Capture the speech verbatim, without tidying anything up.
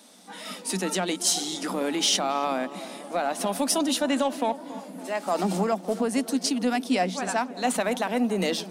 C'est-à-dire les tigres, les chats. Euh, voilà, c'est en fonction du choix des enfants. D'accord, donc vous leur proposez tout type de maquillage, voilà. C'est ça? Là, ça va être la Reine des Neiges.